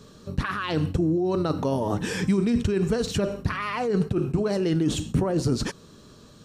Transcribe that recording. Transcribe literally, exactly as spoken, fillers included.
time to honor God. You need to invest your time to dwell in His presence.